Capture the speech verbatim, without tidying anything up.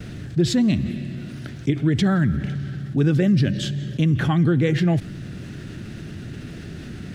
The singing, it returned with a vengeance in congregational